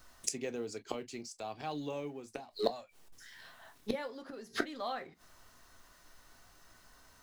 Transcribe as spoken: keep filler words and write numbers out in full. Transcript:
together as a coaching staff. How low was that low? Yeah, look, it was pretty low.